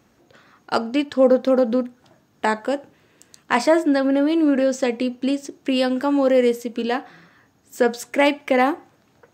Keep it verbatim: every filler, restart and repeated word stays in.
अगदी थोडं थोडं दूध टाकत. अशाच नवीन नवीन व्हिडिओसाठी प्लीज प्रियंका मोरे रेसिपीला सबस्क्राईब करा.